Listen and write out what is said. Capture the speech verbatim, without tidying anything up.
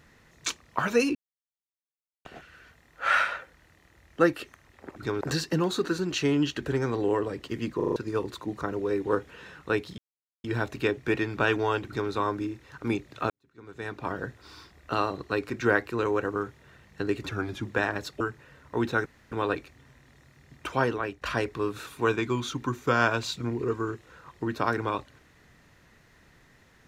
Are they? Like, this, and also doesn't change depending on the lore. Like, if you go to the old school kind of way where, like, you have to get bitten by one to become a zombie. I mean, uh, to become a vampire, uh, like Dracula or whatever, and they can turn into bats. Or are we talking about like Twilight type of where they go super fast and whatever? Are we talking about